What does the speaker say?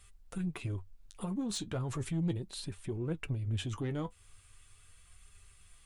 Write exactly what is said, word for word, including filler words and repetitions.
Thank you. I will sit down for a few minutes, if you'll let me, Missus Greenough.